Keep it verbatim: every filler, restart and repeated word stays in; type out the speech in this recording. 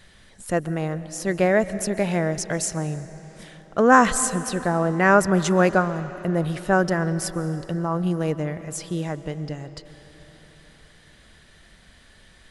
said the man. Sir Gareth and Sir Gaheris are slain. Alas, said Sir Gawain, now is my joy gone. And then he fell down and swooned, and long he lay there as he had been dead.